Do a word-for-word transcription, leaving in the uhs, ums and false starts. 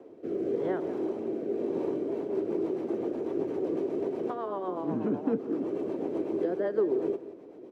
Yeah.哦，不要再录了。